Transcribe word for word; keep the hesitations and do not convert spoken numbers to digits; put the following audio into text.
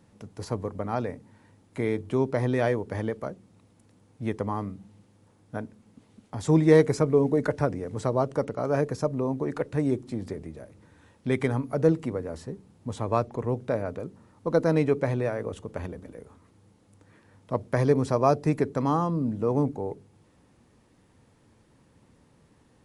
तसव्वुर बना लें कि जो पहले आए वो पहले पाए। ये तमाम असूल यह है कि सब लोगों को इकट्ठा दिया है। मुसावात का तकाज़ा है कि सब लोगों को इकट्ठा ही एक चीज़ दे दी जाए, लेकिन हम अदल की वजह से मुसावात को रोकता है अदल। वो कहता है नहीं, जो पहले आएगा उसको पहले मिलेगा। तो अब पहले मुसावात थी कि तमाम लोगों को